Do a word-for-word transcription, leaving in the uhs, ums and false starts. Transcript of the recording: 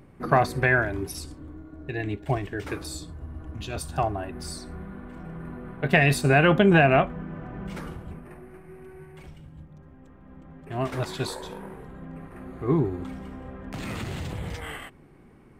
cross Barons at any point, or if it's just Hell Knights. Okay, so that opened that up. You know what, let's just... Ooh.